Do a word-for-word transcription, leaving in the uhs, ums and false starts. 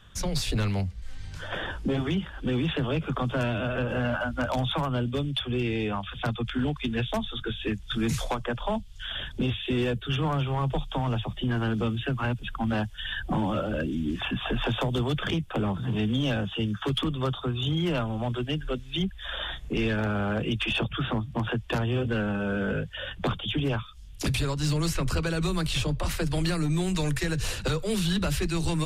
Sens finalement. Mais oui, mais oui, c'est vrai que quand euh, on sort un album tous les, enfin c'est un peu plus long qu'une naissance parce que c'est tous les trois quatre ans, mais c'est toujours un jour important la sortie d'un album, c'est vrai, parce qu'on a, on, euh, ça, ça sort de vos tripes. Alors vous avez mis, euh, c'est une photo de votre vie à un moment donné de votre vie, et euh, et puis surtout dans, dans cette période euh, particulière. Et puis alors disons-le, c'est un très bel album hein, qui chante parfaitement bien le monde dans lequel euh, on vit, bah, fait de remords.